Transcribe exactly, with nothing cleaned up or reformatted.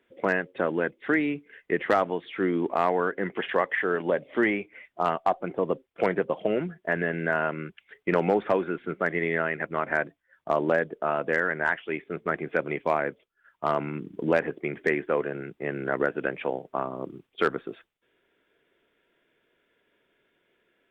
plant uh, lead-free. It travels through our infrastructure lead-free uh, up until the point of the home. And then, um, you know, most houses since nineteen eighty-nine have not had uh, lead uh, there. And actually, since nineteen seventy-five, um, lead has been phased out in, in uh, residential um, services.